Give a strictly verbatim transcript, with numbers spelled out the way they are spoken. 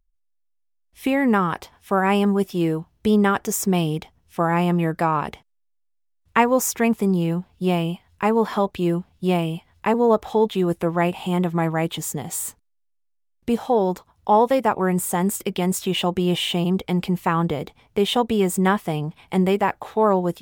Fear not, for I am with you, be not dismayed, for I am your God. I will strengthen you, yea, I will help you, yea, I will uphold you with the right hand of my righteousness. Behold, all they that were incensed against you shall be ashamed and confounded, they shall be as nothing, and they that quarrel with